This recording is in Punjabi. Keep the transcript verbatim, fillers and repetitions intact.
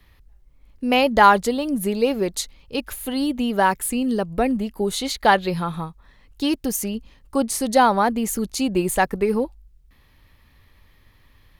ਮੈਂ ਦਾਰਜੀਲਿੰਗ ਜ਼ਿਲ੍ਹੇ ਵਿੱਚ ਇੱਕ ਫ੍ਰੀ ਦੀ ਵੈਕਸੀਨ ਲੱਭਣ ਦੀ ਕੋਸ਼ਿਸ਼ ਕਰ ਰਿਹਾ ਹਾਂ, ਕੀ ਤੁਸੀਂ ਕੁੱਝ ਸੁਝਾਵਾਂ ਦੀ ਸੂਚੀ ਦੇ ਸਕਦੇ ਹੋ?